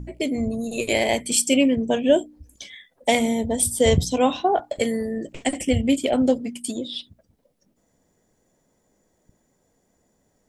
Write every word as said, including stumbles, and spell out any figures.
إني آه، تشتري من بره. آه بس بصراحة الأكل البيتي أنضف بكتير.